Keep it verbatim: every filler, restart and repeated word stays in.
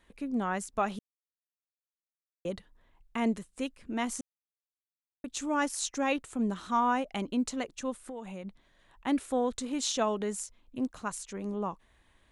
recognized by his head and the thick masses which rise straight from the high and intellectual forehead and fall to his shoulders in clustering locks.